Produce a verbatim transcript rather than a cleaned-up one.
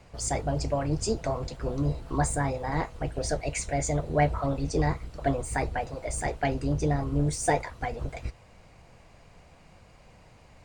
Site bang jibori ji tom ki kumi masai na Microsoft Expression web hong di jina opening site by the site by the jina new site by the